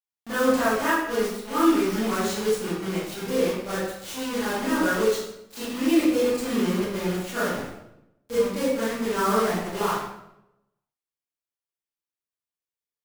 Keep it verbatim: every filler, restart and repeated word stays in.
No doubt that was one reason why she was thinking that she did, but she had another which she communicated to me in the name of Charlie. It's different in our rented lot.